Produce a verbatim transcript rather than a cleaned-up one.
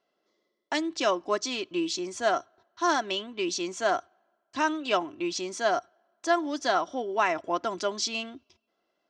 N 九 国际旅行社、鹤鸣旅行社、康永旅行社、征服者户外活动中心、